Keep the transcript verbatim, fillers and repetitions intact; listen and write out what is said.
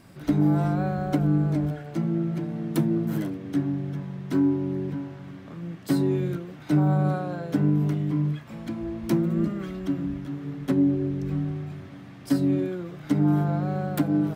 I'm too high, mm, too high.